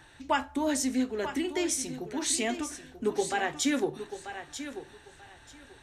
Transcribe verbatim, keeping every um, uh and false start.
quatorze vírgula trinta e cinco por cento no comparativo.